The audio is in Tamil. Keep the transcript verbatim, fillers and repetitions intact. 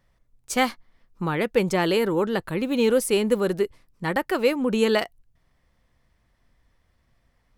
ச்சே, மழை பெஞ்சாலே ரோட்ல கழிவு நீரும் சேந்து வருது, நடக்கவே முடியல.